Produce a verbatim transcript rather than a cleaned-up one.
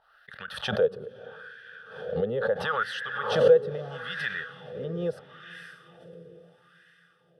в читателей. Мне хотелось, чтобы читатели не видели и не искали